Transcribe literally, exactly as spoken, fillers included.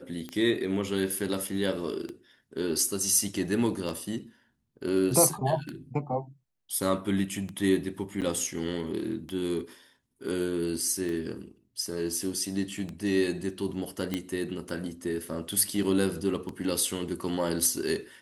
appliquée et moi j'avais fait la filière euh, euh, statistique et démographie. Euh, c'est D'accord, d'accord. c'est un peu l'étude des, des populations, euh, de, euh, c'est, c'est, c'est aussi l'étude des, des taux de mortalité, de natalité, enfin tout ce qui relève de la population, de comment elle se,